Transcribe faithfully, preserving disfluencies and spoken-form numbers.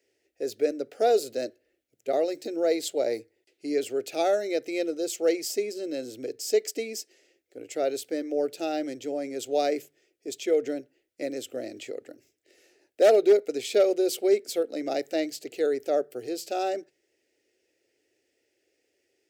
has been the president of Darlington Raceway. He is retiring at the end of this race season in his mid-sixties, going to try to spend more time enjoying his wife, his children, and his grandchildren. That'll do it for the show this week. Certainly my thanks to Kerry Tharp for his time.